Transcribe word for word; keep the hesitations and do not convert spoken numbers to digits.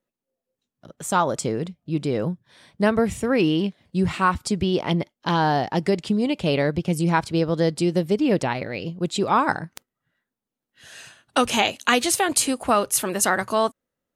solitude. You do. Number three, you have to be an uh, a good communicator because you have to be able to do the video diary, which you are. Okay. I just found two quotes from this article.